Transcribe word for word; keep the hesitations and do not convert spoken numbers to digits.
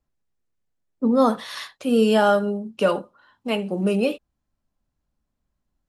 Đúng rồi. Thì, ờm, kiểu, ngành của mình ấy